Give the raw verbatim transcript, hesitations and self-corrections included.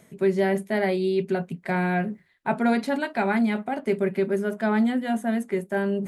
Pues ya estar ahí, platicar, aprovechar la cabaña aparte, porque pues las cabañas ya sabes que están